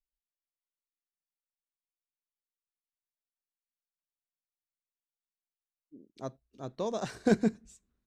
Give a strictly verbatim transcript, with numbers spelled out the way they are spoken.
A, a todas.